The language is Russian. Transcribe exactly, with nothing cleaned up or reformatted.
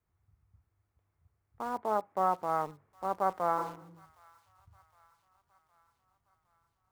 папа папа па па па